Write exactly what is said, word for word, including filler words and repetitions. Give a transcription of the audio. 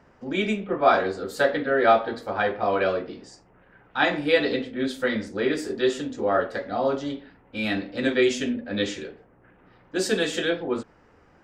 leading providers of secondary optics for high-powered L E Ds. I'm here to introduce Frane's latest addition to our technology and innovation initiative. This initiative was